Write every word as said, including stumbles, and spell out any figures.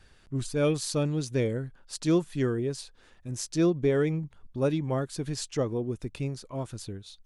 Roussel's son was there, still furious, and still bearing bloody marks of his struggle with the king's officers.